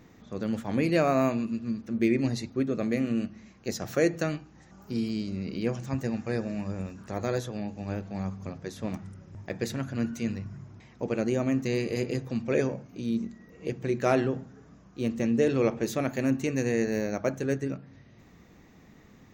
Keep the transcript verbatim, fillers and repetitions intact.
Nosotros tenemos familia, vivimos en circuitos también que se afectan y, y es bastante complejo eh, tratar eso con, con, con, las, con las personas. Hay personas que no entienden. Operativamente es, es complejo y explicarlo y entenderlo las personas que no entienden de, de la parte eléctrica